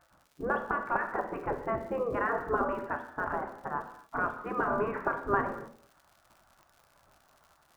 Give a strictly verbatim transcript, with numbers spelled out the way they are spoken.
No està clar que s'hi cacessin grans mamífers terrestres, però sí mamífers marins.